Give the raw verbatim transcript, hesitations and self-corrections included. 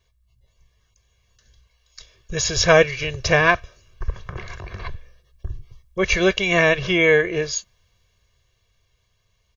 This is hydrogen tap. What you're looking at here is